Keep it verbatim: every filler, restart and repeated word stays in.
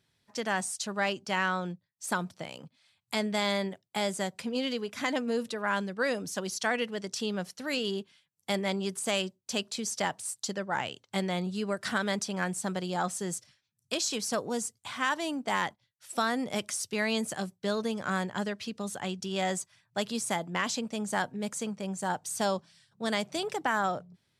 us to write down something. And then as a community, we kind of moved around the room. So we started with a team of three, and then you'd say, take two steps to the right. And then you were commenting on somebody else's issue. So it was having that fun experience of building on other people's ideas, like you said, mashing things up, mixing things up. So when I think about